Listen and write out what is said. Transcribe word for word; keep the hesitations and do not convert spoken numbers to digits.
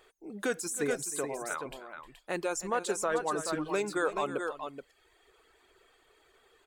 Good to see him still around. And as much as I wanted to linger on the